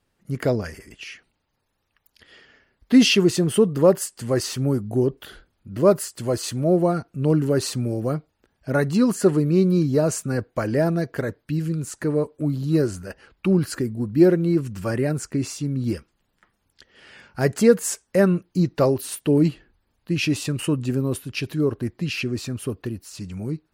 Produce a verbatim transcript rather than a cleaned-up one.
Николаевич. тысяча восемьсот двадцать восьмой год, двадцать восьмого ноль восьмого, родился в имении Ясная Поляна Крапивинского уезда Тульской губернии в дворянской семье. Отец Н И Толстой, тысяча семьсот девяносто четвёртый — тысяча восемьсот тридцать седьмой,